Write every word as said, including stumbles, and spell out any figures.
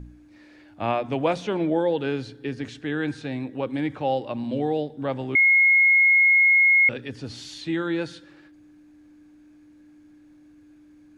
Uh, the Western world is, is experiencing what many call a moral revolution. It's a serious